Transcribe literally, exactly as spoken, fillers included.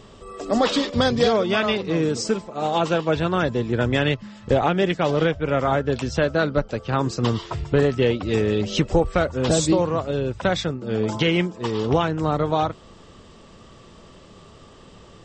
Amma ki mən deyirəm... Yox, yəni e, sırf Azərbaycana aid edirəm. Yəni e, Amerikalı reperlərə aid edilsəydə əlbəttə ki, hamısının belə deyək, e, hip-hop, e, store, e, fashion, e, game e, line-ları var.